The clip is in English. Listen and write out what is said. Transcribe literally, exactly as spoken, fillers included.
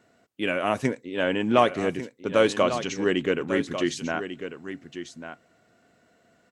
You know, and I think, you know, and in likelihood, yeah, think, but those guys are just really good at reproducing that. Really good at reproducing that.